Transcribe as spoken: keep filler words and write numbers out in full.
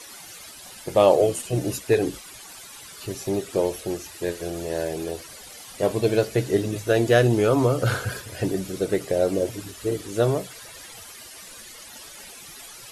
Ben olsun isterim. Kesinlikle olsun isterim yani. Ya bu da biraz pek elimizden gelmiyor ama hani burada pek karar verdiğimiz değiliz ama